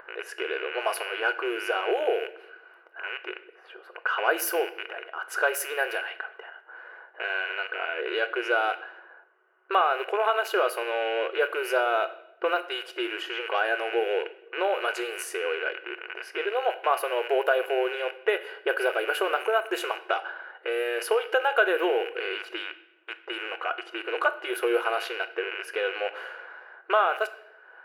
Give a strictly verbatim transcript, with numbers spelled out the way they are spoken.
ですけれども、まあそのヤクザをなんて言うんでしょう、そのかわいそうみたいに扱いすぎなんじゃないかみたいな、うんなんかヤクザまあこの話はそのヤクザとなって生きている主人公綾野剛の、まあ、人生を描いているんですけれども、まあその暴対法によってヤクザが居場所をなくなってしまった、えー、そういった中でどう、えー、生きていっているのか生きていくのかっていうそういう話になってるんですけれども、まあ